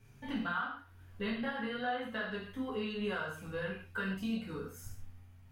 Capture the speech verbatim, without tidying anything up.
the map, Linda realized that the two areas were contiguous.